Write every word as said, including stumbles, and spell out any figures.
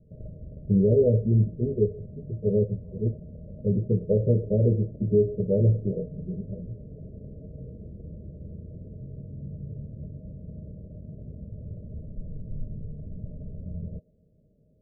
Im Januar gehen viele der Verwaltung zurück, weil die Verbraucher gerade sich die Geld für Weihnachten ausgegeben haben.